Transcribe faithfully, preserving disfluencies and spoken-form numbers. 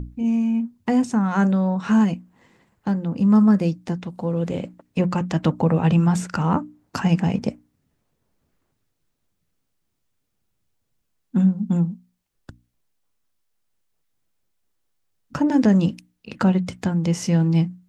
えー、あやさん、あの、はい。あの、今まで行ったところで良かったところありますか？海外で。うんうん。カナダに行かれてたんですよね。